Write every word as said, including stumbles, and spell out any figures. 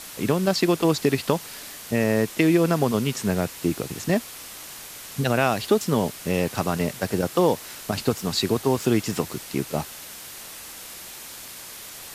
いろんな仕事をしている人、えー、っていうようなものにつながっていくわけですね。だから一つの、えー、カバネだけだと、まあ、一つの仕事をする一族っていうか、